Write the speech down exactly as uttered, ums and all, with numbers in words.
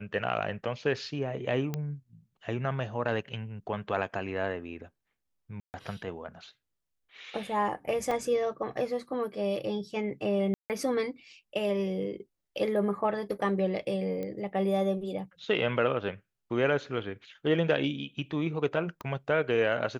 nada. Entonces sí, hay, hay un, hay una mejora de, en cuanto a la calidad de vida, bastante buena, sí. O sea, eso ha sido, co- eso es como que en, gen- en resumen, el, el- lo mejor de tu cambio, el- el- la calidad de vida. Sí, en verdad sí. Pudiera decirlo así. Oye, Linda, ¿y, y tu hijo qué tal? ¿Cómo está? Que hace